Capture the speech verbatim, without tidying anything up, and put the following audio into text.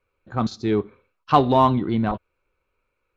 it comes to how long your email